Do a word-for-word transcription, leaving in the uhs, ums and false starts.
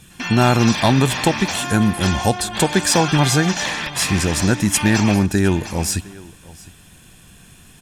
Naar een ander topic, een, een hot topic zal ik maar zeggen. Misschien zelfs net iets meer momenteel als ik